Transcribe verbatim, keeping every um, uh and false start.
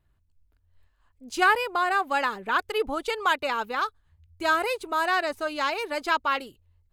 જ્યારે મારા વડા રાત્રિભોજન માટે આવ્યા ત્યારે જ મારા રસોઈયાએ રજા પાડી.